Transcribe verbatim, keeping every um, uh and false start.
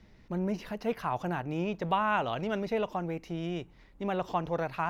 มันไม่ใช่ข่าวขนาดนี้จะบ้าเหรอนี่มันไม่ใช่ละครเวทีนี่มันละครโทรทัศน์